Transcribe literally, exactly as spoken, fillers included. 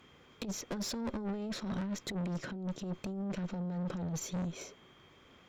It's also a way for us to be communicating government policies.